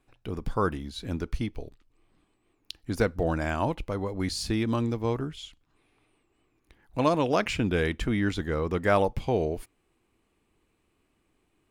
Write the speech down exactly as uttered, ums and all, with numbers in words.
of the parties and the people. Is that borne out by what we see among the voters? Well, on Election Day two years ago, the Gallup poll